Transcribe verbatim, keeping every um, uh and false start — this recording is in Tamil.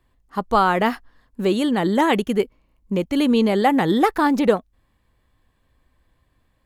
அப்பாடா, வெயில் நல்லா அடிக்குது. நெத்திலி மீன் எல்லாம் நல்லா காஞ்சிடும்.